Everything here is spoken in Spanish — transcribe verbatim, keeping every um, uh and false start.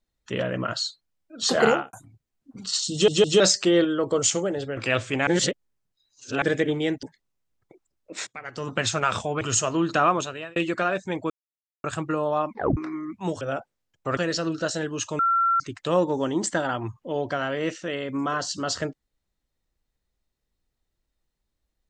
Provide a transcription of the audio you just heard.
además. O sea, yo, yo, yo es que lo consumen, es ver que al final, no sé, el entretenimiento para toda persona joven, incluso adulta, vamos, a día de hoy yo cada vez me encuentro, por ejemplo, a mm, mujer, por mujeres adultas en el bus con TikTok o con Instagram, o cada vez eh, más, más gente